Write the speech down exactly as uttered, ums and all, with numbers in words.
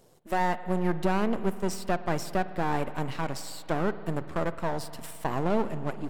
that when you're done with this step-by-step guide on how to start and the protocols to follow and what you